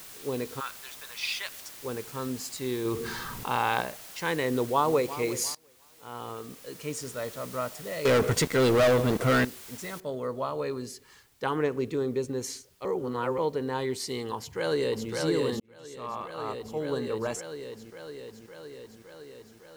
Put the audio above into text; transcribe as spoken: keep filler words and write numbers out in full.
when it comes, there's been a shift when it comes to uh, China. In the Huawei case, um, cases that I brought today are a particularly relevant current example where Huawei was dominantly doing business around the world, and now you're seeing Australia, Australia New Zealand, Australia, uh, Poland arrest.